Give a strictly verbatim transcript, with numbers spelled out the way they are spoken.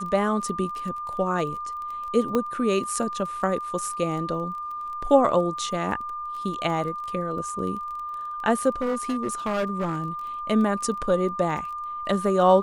bound to be kept quiet. It would create such a frightful scandal. Poor old chap, he added carelessly. I suppose he was hard run and meant to put it back, as they all